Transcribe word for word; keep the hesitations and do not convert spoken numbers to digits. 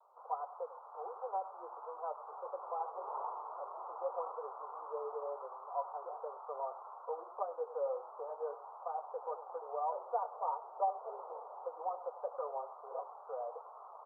plastic solution, not to use the greenhouse specific plastic. Um, you can get ones that are U V rated and all kinds yeah. of things so on. But we find that the standard plastic works pretty well. It's that plastic, but you want the thicker ones so they don't shred.